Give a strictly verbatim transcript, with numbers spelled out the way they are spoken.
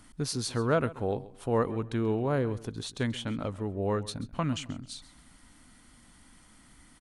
This is heretical, for it will do away with the distinction of rewards and punishments.